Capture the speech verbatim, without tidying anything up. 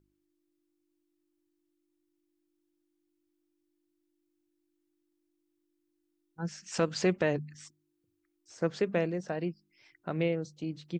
हाँ, सबसे पहले सबसे पहले सारी हमें उस चीज की